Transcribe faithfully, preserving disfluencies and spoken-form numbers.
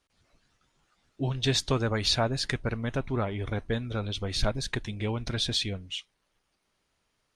Un gestor de baixades que permet aturar i reprendre les baixades que tingueu entre sessions.